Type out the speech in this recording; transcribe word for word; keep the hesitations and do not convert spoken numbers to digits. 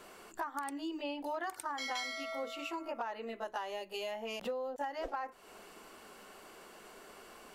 कहानी में गोरख खानदान की कोशिशों के बारे में बताया गया है जो सारे बात